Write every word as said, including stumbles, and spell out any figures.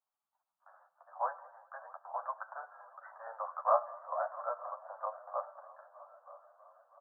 Die heutigen Billigprodukte bestehen doch quasi zu hundert Prozent aus Plastik.